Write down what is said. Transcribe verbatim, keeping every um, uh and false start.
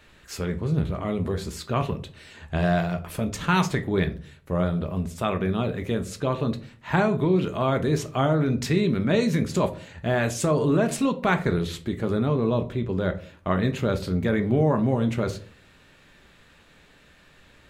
Exciting, wasn't it? Ireland versus Scotland. Uh, a fantastic win for Ireland on Saturday night against Scotland. How good are this Ireland team? Amazing stuff. Uh, so let's look back at it, because I know that a lot of people there are interested in getting more and more interested